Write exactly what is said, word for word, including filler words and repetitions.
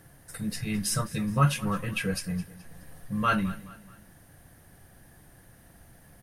contained something much more interesting: money.